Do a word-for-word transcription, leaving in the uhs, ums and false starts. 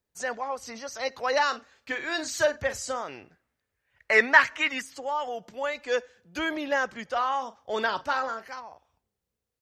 disant, wow, c'est juste incroyable qu'une seule personne ait marqué l'histoire au point que deux mille ans plus tard, on en parle encore.